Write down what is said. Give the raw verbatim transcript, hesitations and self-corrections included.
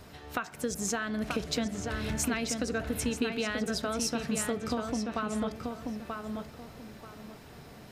factors design in the kitchen. It's nice because I've got the T V behind as well, so I can still cook while I'm not cooking.